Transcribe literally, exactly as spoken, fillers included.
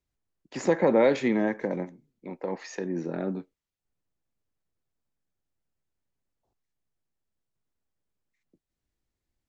Que sacanagem, né, cara? Não tá oficializado.